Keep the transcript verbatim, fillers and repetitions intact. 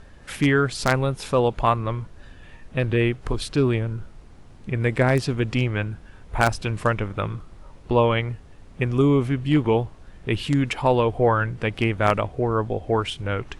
Fear, silence fell upon them, and a postilion, in the guise of a demon, passed in front of them, blowing, in lieu of a bugle, a huge hollow horn that gave out a horrible hoarse note.